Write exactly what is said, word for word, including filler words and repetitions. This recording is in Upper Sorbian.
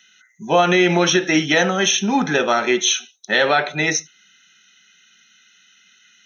Wonej móžetej jenož nudle warić, hewak njejstaj.